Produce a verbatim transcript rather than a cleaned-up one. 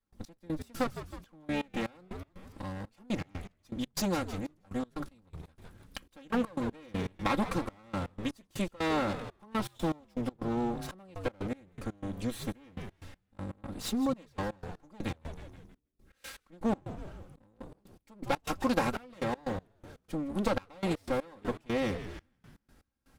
어쨌든 시사사기조에 대한 어, 혐의를 지금 입증하기는 어려운 상태인 겁니다. 자, 이런 가운데 마도카가 미츠키가 황화수소 중독으로 사망했다는 그 뉴스를 어, 신문에서 보게 돼요. 그리고 어, 좀 나 밖으로 나갈래요. 좀 혼자 나가야겠어요. 이렇게